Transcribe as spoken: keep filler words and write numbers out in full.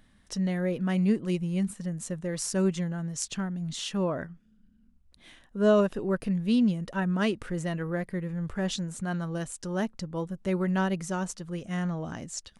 to narrate minutely the incidents of their sojourn on this charming shore, though if it were convenient I might present a record of impressions none the less delectable that they were not exhaustively analyzed.